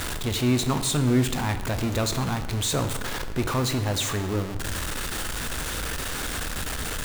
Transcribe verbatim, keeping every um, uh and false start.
Yet he is not so moved to act that he does not act himself, because he has free will.